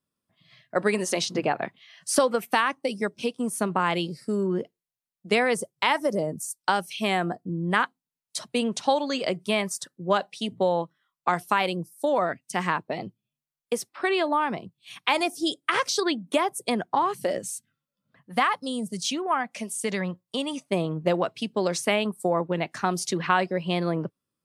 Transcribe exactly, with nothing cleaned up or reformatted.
or bringing this nation together. So the fact that you're picking somebody who there is evidence of him not t- being totally against what people are fighting for to happen is pretty alarming. And if he actually gets in office, that means that you aren't considering anything that what people are saying for when it comes to how you're handling the